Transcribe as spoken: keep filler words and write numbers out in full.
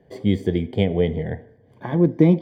excuse that he can't win here. I would think